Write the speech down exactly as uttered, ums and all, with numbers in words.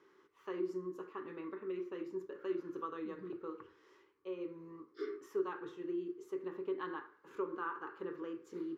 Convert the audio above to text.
thousands, I can't remember how many thousands, but thousands of other young people. Um, so that was really significant, and that, from that, that kind of led to me